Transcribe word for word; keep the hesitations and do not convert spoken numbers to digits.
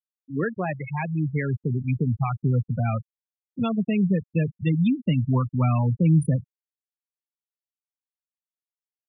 we're glad to have you here so that you can talk to us about, you know, the things that, that, that you think work well, things that